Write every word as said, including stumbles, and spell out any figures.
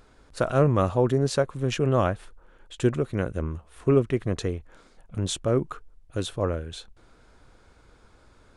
So Alma, holding the sacrificial knife, stood looking at them, full of dignity, and spoke as follows.